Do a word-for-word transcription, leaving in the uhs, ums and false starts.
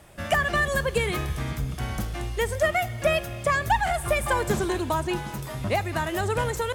Got a bottle of get it. Listen to me, deep time, never hesitate, so just a little bossy. Everybody knows a Rolling Stone.